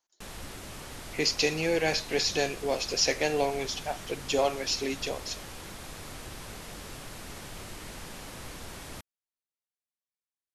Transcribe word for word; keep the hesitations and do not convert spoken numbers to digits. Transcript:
His tenure as president was the second longest after John Wesley Johnson.